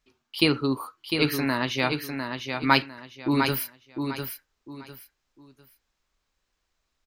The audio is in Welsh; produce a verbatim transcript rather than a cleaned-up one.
Culhwch, ewthanasia, ewthanasia, mae, wddf, wddf, wddf, wddf.